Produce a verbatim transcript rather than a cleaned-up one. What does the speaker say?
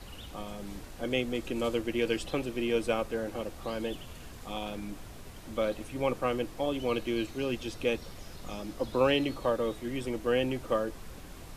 Um, I may make another video. There's tons of videos out there on how to prime it. Um, but if you want to prime it, all you want to do is really just get um, a brand new cart. If you're using a brand new cart,